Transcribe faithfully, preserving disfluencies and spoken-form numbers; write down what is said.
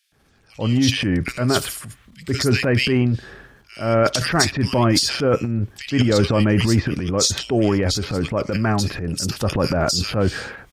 on YouTube, and that's because they've been uh, attracted by certain videos I made recently, like the story episodes, like The Mountain and stuff like that. And so